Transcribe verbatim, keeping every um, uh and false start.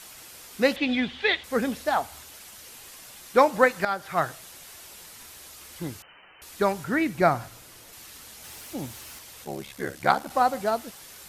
making you fit for himself. Don't break God's heart. Hmm. Don't grieve God. Hmm. Holy Spirit. God the Father, God the